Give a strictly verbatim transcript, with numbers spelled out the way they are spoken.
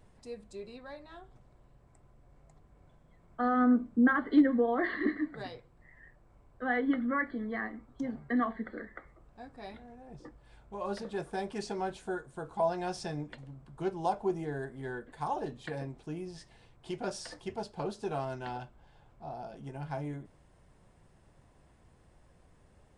active duty right now? Um, not anymore. Right. Like he's working, yeah. He's an officer. Okay. Very nice. Well, Osaja, thank you so much for, for calling us, and good luck with your, your college. And please keep us keep us posted on uh, uh, you know, how you